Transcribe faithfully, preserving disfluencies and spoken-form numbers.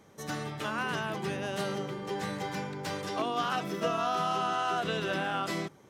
I will. Oh, I thought it out.